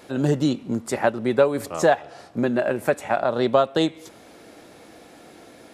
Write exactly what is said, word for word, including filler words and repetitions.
المهدي من الاتحاد البيضاوي، فتاح من الفتح الرباطي.